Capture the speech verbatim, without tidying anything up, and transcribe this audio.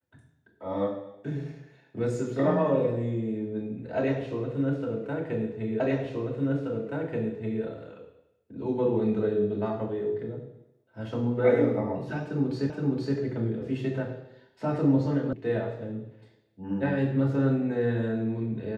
آه. بس بصراحة يعني من أريح الشغلانات اللي أنا اشتغلتها كانت هي أريح الشغلانات اللي أنا اشتغلتها كانت هي الأوبر وإندرايف بالعربية وكده، عشان ب أيوه طبعًا. ساعات الموتوسيكل الموتوسيكل كان بيبقى في شتا، ساعة المصانع بتاع فاهم، إمم. قاعد مثلًا الم